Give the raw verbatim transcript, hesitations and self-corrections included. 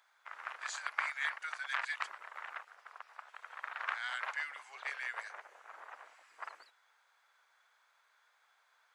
This is the main entrance and exit. And beautiful hill area.